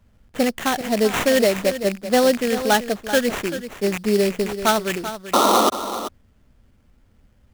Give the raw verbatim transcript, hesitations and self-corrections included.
Kennicott had asserted that the villager's lack of courtesy is due to his poverty.